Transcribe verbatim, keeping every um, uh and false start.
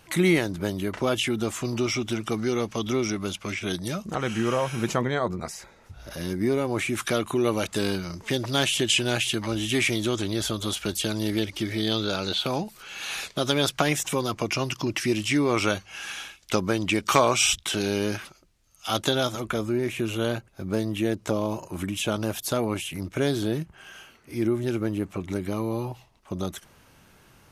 klient będzie płacił do funduszu tylko biuro podróży bezpośrednio. Ale biuro wyciągnie od nas. Biuro musi wkalkulować te piętnaście, trzynaście bądź dziesięć złotych. Nie są to specjalnie wielkie pieniądze, ale są. Natomiast państwo na początku twierdziło, że to będzie koszt, a teraz okazuje się, że będzie to wliczane w całość imprezy i również będzie podlegało podatkowi.